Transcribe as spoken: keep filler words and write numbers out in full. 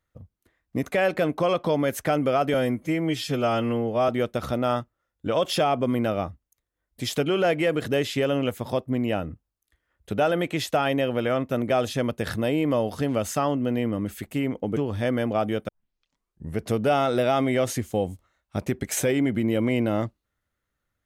נתקהל כאן כל הקומץ, כאן ברדיו האינטימי שלנו, רדיו התחנה, לעוד שעה במנהרה. תשתדלו להגיע בכדי שיהיה לנו לפחות מניין. תודה למיקי שטיינר וליונתן גל, שם הטכנאים, האורחים והסאונדמנים, המפיקים, או בטור הם הם רדיו התחנה. ותודה לרמי יוסיפוב, הטיפקסאי מבנימינה,